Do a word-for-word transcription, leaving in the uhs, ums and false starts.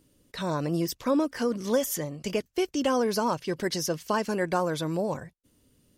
com and use promo code LISTEN to get fifty dollars off your purchase of five hundred dollars or more.